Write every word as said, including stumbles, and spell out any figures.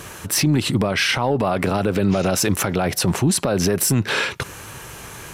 ziemlich überschaubar, gerade wenn wir das im Vergleich zum Fußball setzen.